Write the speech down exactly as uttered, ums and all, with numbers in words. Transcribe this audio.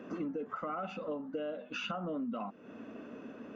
in the crash of the Shenandoah.